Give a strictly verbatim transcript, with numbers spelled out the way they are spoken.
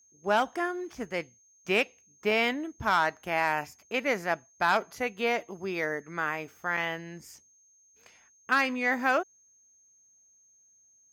Welcome to the Dick Den Podcast. It is about to get weird, my friends. I'm your host.